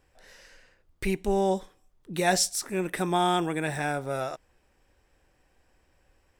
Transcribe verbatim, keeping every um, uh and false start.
people, guests going to come on. We're going to have uh,